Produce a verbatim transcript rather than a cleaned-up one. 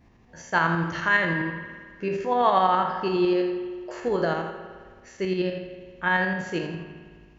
some time before he could see anything.